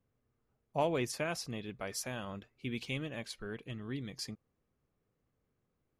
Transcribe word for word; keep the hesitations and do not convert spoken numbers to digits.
Always fascinated by sound, he became an expert in remixing.